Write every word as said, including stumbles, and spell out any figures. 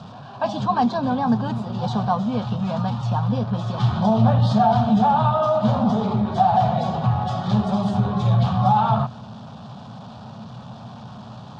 而且充满正能量的歌词也受到乐评人们强烈推荐。我们想要的未来，